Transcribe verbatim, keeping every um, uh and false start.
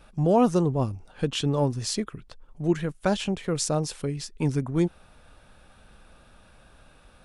More than one, had she known the secret, would have fashioned her son's face in the green